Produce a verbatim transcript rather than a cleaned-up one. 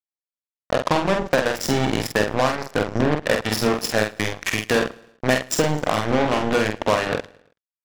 A common fallacy is that once the mood episodes have been treated, medicines are no longer required.